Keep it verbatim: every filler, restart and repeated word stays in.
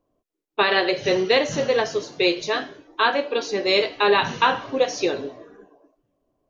Para defenderse de la sospecha, ha de proceder a la abjuración.